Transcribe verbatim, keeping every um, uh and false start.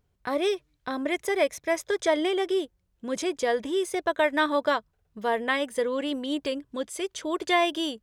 अरे, अमृतसर एक्सप्रेस तो चलने लगी! मुझे जल्द ही इसे पकड़ना होगा वरना एक ज़रूरी मीटिंग मुझसे छूट जाएगी।